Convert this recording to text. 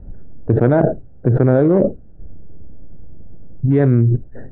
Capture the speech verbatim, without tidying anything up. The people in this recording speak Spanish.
¿Te suena? ¿Te suena de algo? Bien.